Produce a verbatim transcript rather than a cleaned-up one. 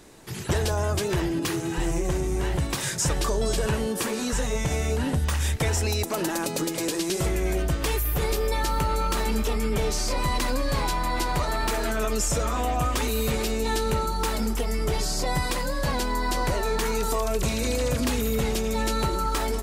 Your loving and healing, so cold and I'm freezing. Can't sleep, I'm not breathing. This is no unconditional love. Oh girl, I'm sorry. This is no unconditional love. Baby, forgive me.